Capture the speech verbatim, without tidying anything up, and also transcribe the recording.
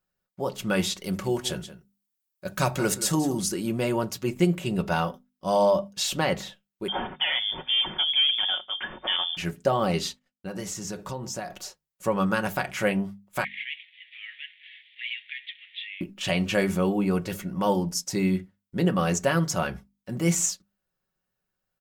What's most important? A couple of tools that you may want to be thinking about are S M E D, which of dies. Now this is a concept from a manufacturing factory environment where you're going to want to change over all your different molds to minimize downtime. And this